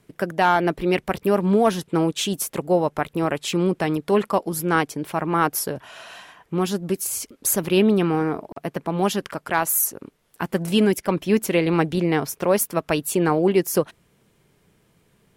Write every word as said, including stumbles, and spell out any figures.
когда, например, партнер может научить другого партнера чему-то, а не только узнать информацию. Может быть, со временем это поможет как раз отодвинуть компьютер или мобильное устройство, пойти на улицу.